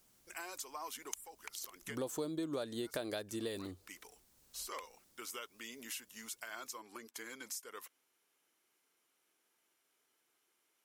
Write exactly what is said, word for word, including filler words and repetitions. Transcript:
Ads allows you to focus on getting Blofwembe lwalie kanga dilenu. People. So, does that mean you should use ads on LinkedIn instead of